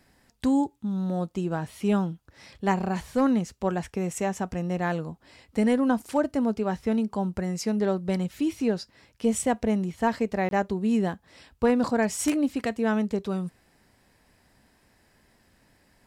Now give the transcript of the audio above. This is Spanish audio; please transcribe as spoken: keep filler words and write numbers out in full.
tu motivación, las razones por las que deseas aprender algo, tener una fuerte motivación y comprensión de los beneficios que ese aprendizaje traerá a tu vida, puede mejorar significativamente tu enfoque